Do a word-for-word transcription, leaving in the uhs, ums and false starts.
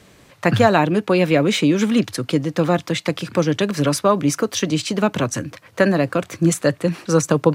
Takie alarmy pojawiały się już w lipcu, kiedy to wartość takich pożyczek wzrosła o blisko trzydzieści dwa procent. Ten rekord niestety został pobity